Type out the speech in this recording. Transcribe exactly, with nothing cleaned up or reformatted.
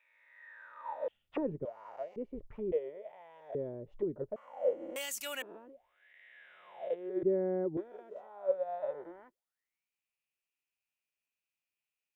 How's it going? This is Peter and uh, Stewie Griffin. How's it going? And, uh,